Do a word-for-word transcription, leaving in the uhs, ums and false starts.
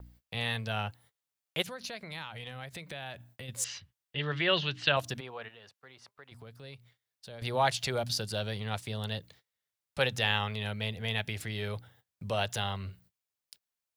and uh, it's worth checking out. You know, I think that it's it reveals itself to be what it is pretty pretty quickly. So if you watch two episodes of it, you're not feeling it, put it down. You know, it may it may not be for you, but um,